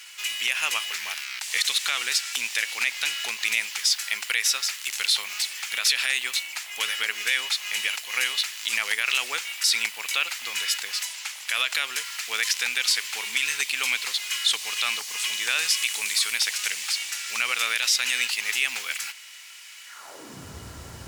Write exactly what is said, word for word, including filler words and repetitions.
Viaja bajo el mar. Estos cables interconectan continentes, empresas y personas. Gracias a ellos puedes ver videos, enviar correos y navegar la web sin importar dónde estés. Cada cable puede extenderse por miles de kilómetros soportando profundidades y condiciones extremas. Una verdadera hazaña de ingeniería moderna.